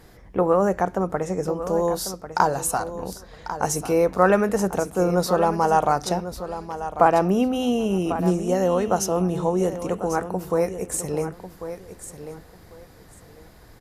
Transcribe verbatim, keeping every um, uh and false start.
Los juegos de cartas me parece que son todos al azar, ¿no? Así que probablemente se trate de una sola mala racha. Para mí, mi, mi día de hoy, basado en mi hobby del tiro con arco, fue excelente.